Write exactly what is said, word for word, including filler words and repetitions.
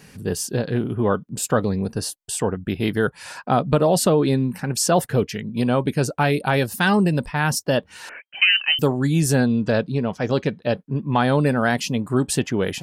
this, uh, who are struggling with this sort of behavior, uh, but also in kind of self-coaching, you know, because I, I have found in the past that the reason that, you know, if I look at, at my own interaction in group situations,